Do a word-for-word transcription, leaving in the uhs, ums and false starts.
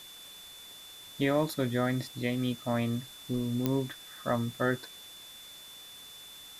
He also joins Jamie Coyne, who moved from Perth.